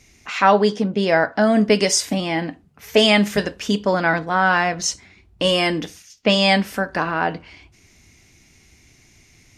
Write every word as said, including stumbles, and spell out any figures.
how we can be our own biggest fan, fan for the people in our lives, and fan for God.